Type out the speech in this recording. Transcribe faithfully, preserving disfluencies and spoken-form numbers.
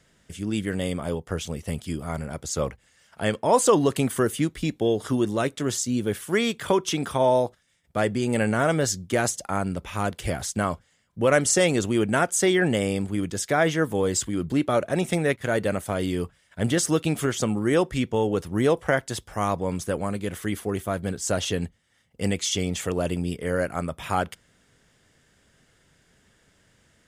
If you leave your name, I will personally thank you on an episode. I am also looking for a few people who would like to receive a free coaching call by being an anonymous guest on the podcast. Now, what I'm saying is we would not say your name. We would disguise your voice. We would bleep out anything that could identify you. I'm just looking for some real people with real practice problems that want to get a free forty-five minute session in exchange for letting me air it on the podcast.